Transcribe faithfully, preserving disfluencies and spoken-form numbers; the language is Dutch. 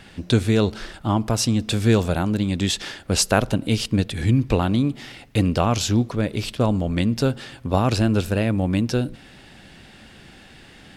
Te veel aanpassingen, te veel veranderingen. Dus we starten echt met hun planning en daar zoeken we echt wel momenten. Waar zijn er vrije momenten?